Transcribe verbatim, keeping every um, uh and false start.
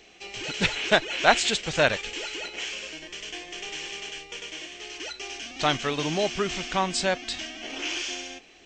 That's just pathetic. Time for a little more proof of concept.